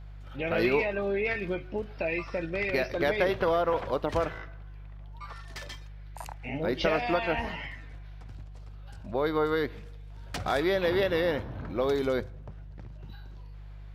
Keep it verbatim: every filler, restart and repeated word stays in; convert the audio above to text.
Ya lo vi, ya lo vi, el hijo de puta, ahí está el medio, ahí está el medio. Quédate ahí, te voy a dar otra par. Mucha. Ahí están las placas. Voy, voy, voy. Ahí viene, viene, viene. Lo vi, lo vi.